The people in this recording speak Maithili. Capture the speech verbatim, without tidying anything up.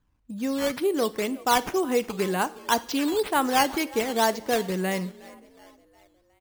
युएझी लोकनि पाछू हटि गेला आ चीनी साम्राज्य के राज कर देलनि।